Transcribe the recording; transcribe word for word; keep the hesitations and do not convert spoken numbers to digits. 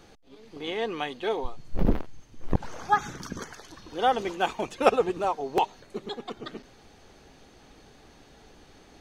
Bien, may jowa. Wah! Nilalamig na ako, nilalamig na ako. Wah!